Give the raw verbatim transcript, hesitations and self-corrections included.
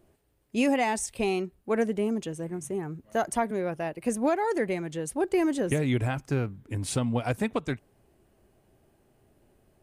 You had asked Kane, what are the damages? I don't see them. Talk to me about that. Because what are their damages? What damages? Yeah, you'd have to, in some way, I think what they're